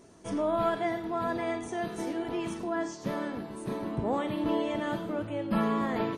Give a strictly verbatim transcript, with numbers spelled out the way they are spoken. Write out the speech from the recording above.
There's more than one answer to these questions, pointing me in a crooked line.